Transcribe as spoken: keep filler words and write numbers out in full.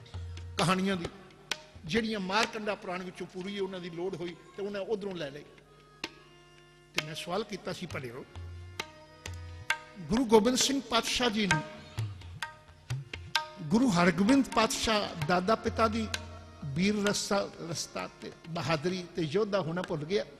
कहानियां दी जिहड़ियां मारकंडा पुराण विचों पूरी उन्हां दी लोड़ होई ते उन्हें उधरों लै लई। ते मैं सवाल कीता सी भलिओ गुरु गोबिंद सिंह पातशाह जी ने गुरु हरगोबिंद पातशाह दादा पिता दी वीर रस्ता रस्ता ते बहादरी ते योद्धा होना भुल गया।